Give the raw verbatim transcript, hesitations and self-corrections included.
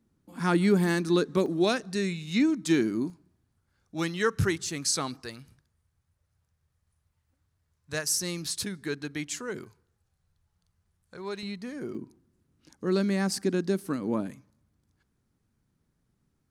how you handle it, but what do you do when you're preaching something that seems too good to be true? What do you do? Or let me ask it a different way.